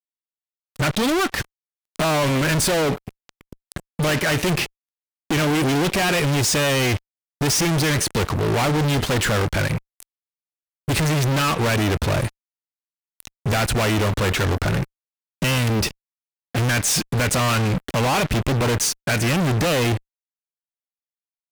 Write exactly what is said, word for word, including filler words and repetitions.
not doing the work. Um, and so, like, I think, you know, we, we look at it and we say, this seems inexplicable. Why wouldn't you play Trevor Penning? Because he's not ready to play. That's why you don't play Trevor Penning. And and that's that's on a lot of people, but it's at the end of the day,